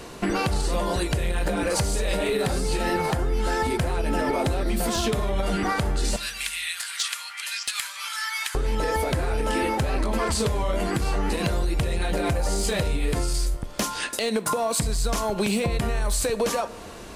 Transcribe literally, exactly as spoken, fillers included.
The only thing I gotta say, hey London, you gotta know I love you for sure. Just let me in when you open the door. If I gotta get back on my tour, then the only thing I gotta say is, and the boss is on, we here now, say what up.